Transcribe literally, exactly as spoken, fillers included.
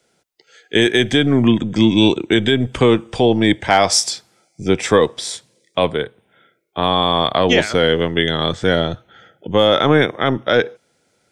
It, it didn't it didn't put pull me past the tropes of it. Uh, I will yeah. say, if I'm being honest, yeah. But I mean, I'm I,